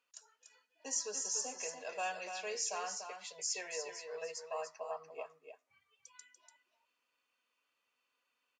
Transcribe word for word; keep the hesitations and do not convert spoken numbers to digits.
This was the second of only three science fiction serials released by Columbia.